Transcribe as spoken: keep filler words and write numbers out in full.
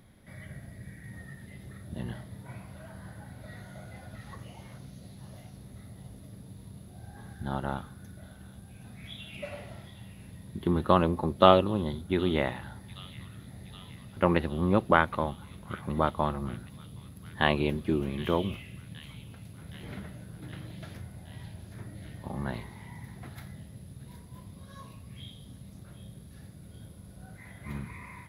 Ayan na. Nó đó. Chứ mấy con này cũng còn tơ đúng không nhỉ, chưa có già. Trong đây thì cũng nhốt ba con, còn ba con rồi, hai kia em chưa này trốn. Con này